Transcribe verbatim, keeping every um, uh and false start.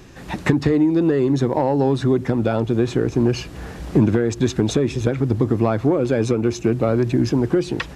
containing the names of all those who had come down to this earth in, this, in the various dispensations. That's what the Book of Life was, as understood by the Jews and the Christians.